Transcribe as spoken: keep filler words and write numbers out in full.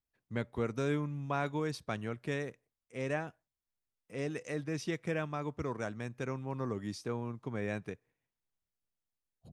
Me acuerdo de un mago español que era, él, él decía que era mago, pero realmente era un monologuista, un comediante.